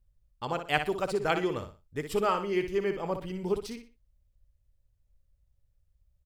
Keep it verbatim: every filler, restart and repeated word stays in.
আমার এত কাছে দাঁড়িও না, দেখছো না আমি এটিএমে আমার পিন ভরছি?